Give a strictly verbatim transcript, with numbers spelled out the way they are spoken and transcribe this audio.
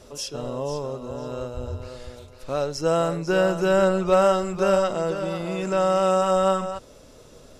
شادت فرزند دلبند عقیلم